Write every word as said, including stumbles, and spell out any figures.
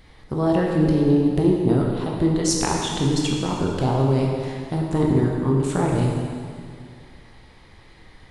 The letter containing a banknote had been dispatched to Mister Robert Galloway at Ventnor on the Friday.